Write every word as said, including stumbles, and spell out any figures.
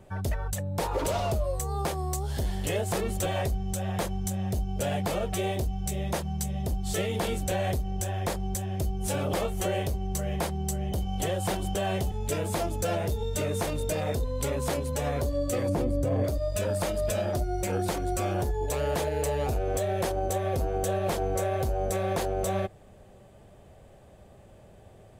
Guess who's back? Back again. Shady's back. Tell a friend. Guess who's back? Guess who's back? Guess who's back? Guess who's back? Guess who's back? Guess who's back? Guess who's back?